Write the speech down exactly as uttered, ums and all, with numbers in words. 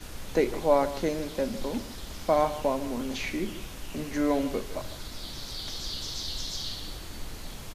Teck-Hwa Keng Temple, Fa Hua Monastery, and Jurong Bird Park.